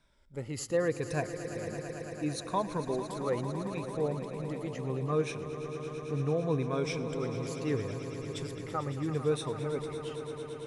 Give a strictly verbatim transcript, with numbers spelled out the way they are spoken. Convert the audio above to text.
The hysteric attack is comparable to a newly formed individual emotion, the normal emotion to an hysteria, which has become a universal heritage.